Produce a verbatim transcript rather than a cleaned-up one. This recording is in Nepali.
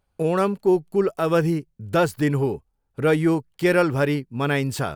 ओणमको कुल अवधि दस दिन हो र यो केरलभरि मनाइन्छ।